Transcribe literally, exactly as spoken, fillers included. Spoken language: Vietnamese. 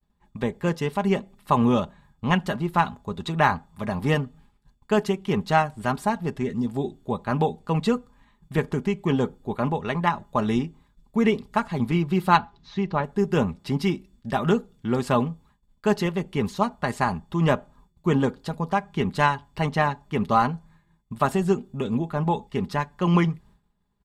về cơ chế phát hiện, phòng ngừa, ngăn chặn vi phạm của tổ chức đảng và đảng viên, cơ chế kiểm tra, giám sát việc thực hiện nhiệm vụ của cán bộ công chức, việc thực thi quyền lực của cán bộ lãnh đạo, quản lý, quy định các hành vi vi phạm, suy thoái tư tưởng chính trị, đạo đức, lối sống, cơ chế về kiểm soát tài sản, thu nhập, quyền lực trong công tác kiểm tra, thanh tra, kiểm toán và xây dựng đội ngũ cán bộ kiểm tra công minh,